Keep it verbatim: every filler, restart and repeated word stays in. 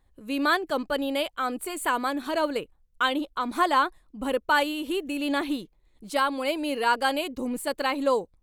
विमान कंपनीने आमचे सामान हरवले आणि आम्हाला भरपाईही दिली नाही, ज्यामुळे मी रागाने धुमसत राहिलो.